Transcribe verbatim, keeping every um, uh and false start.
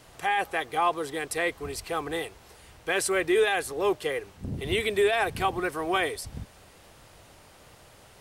path that gobbler's going to take when he's coming in. Best way to do that is to locate him. And you can do that a couple different ways.